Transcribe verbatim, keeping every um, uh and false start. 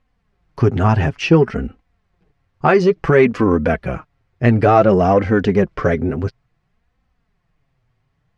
could not have children. Isaac prayed for Rebekah, and God allowed her to get pregnant with